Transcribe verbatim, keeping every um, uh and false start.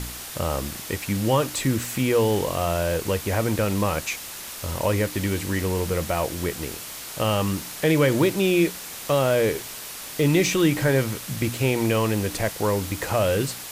Um, if you want to feel uh, like you haven't done much, uh, all you have to do is read a little bit about Whitney. Um, anyway, Whitney uh, initially kind of became known in the tech world because